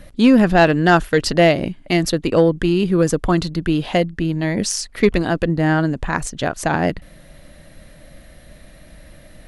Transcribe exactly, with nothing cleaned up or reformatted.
"You have had enough for today," answered the old bee who was appointed to be head bee nurse, creeping up and down in the passage outside.